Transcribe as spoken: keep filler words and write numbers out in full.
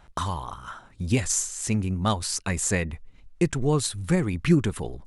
Ah, yes, Singing Mouse, I said. It was very beautiful.